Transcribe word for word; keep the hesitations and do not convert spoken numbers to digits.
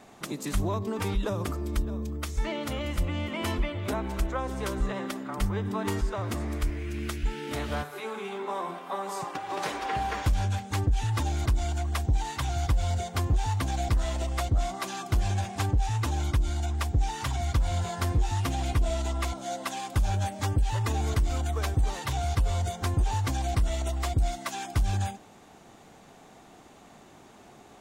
It is work, no be luck. Sin is believing, you have to trust yourself. Can't wait for the sauce. Never feel remorse.